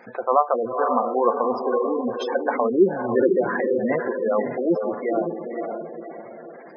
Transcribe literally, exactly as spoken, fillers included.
انت طلعت على جزيره مغموره خلاص كده، مفيش حد حواليك، جزيره فيها حيوانات وفيها وحوش وفيها